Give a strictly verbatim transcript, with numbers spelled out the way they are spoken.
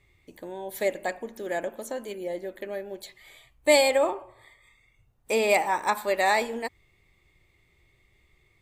y como oferta cultural o cosas, diría yo que no hay mucha. Pero eh, a- afuera hay una